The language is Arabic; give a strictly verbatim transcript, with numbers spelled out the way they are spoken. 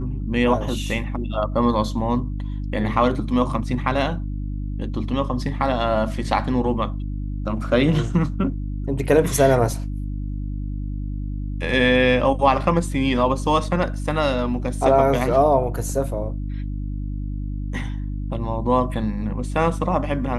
مية وواحد وتسعين ماشي. حلقة قمة عثمان، يعني مم. حوالي تلتمية وخمسين حلقة. ال تلتمية وخمسين حلقة في ساعتين وربع، انت متخيل؟ مم. انت بتتكلم في سنة مثلا؟ آه، هو على خمس سنين، اه بس هو سنة سنة مكثفة على فعلا. اه مكثفة اه. فالموضوع كان، بس أنا الصراحة بحب